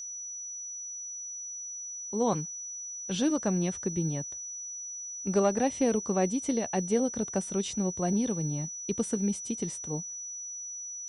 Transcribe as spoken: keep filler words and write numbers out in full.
Лон, живо ко мне в кабинет. Голография руководителя отдела краткосрочного планирования и по совместительству